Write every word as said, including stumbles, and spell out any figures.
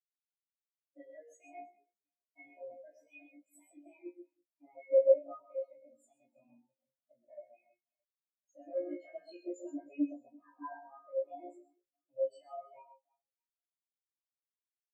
the first band, and for the first band and the second band, and I did the baseball picture for the second band and the third band. So in order to troubleshoot this one, I'm doing something not out of all three bands, and they should all check.